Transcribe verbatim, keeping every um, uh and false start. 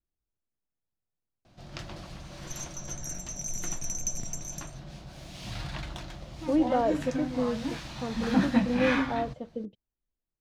Oui, bah, c'est vrai que enfin, pour le coup, tout le monde a certaines